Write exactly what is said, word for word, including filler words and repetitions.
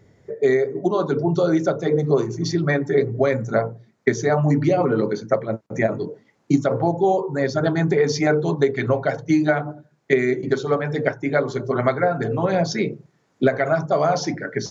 eh, uno desde el punto de vista técnico difícilmente encuentra que sea muy viable lo que se está planteando. Y tampoco necesariamente es cierto de que no castiga eh, y que solamente castiga a los sectores más grandes. No es así. La canasta básica que